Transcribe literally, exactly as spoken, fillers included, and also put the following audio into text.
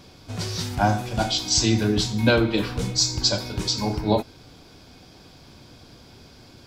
and can actually see there is no difference except that it's an awful lot